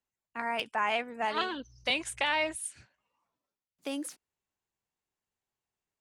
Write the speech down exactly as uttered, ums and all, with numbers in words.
All right. Bye, everybody. Ah, thanks, guys. Thanks.